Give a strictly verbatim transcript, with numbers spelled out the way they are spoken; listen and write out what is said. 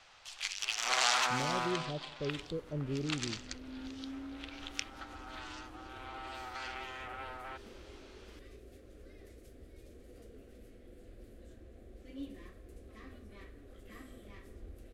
ਮੈਂ ਵੀ ਹੱਥ ਪਈ ਤੇ ਅੰਗੂਰੀ ਵੀ।